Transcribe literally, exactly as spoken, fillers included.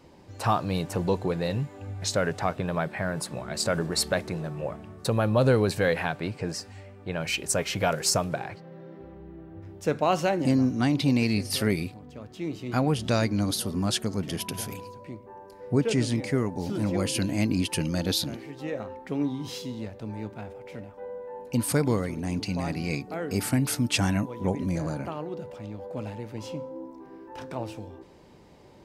taught me to look within. I started talking to my parents more. I started respecting them more. So my mother was very happy because, you know, she, it's like she got her son back. In nineteen eighty-three, I was diagnosed with muscular dystrophy, which is incurable in Western and Eastern medicine. In February nineteen ninety-eight, a friend from China wrote me a letter.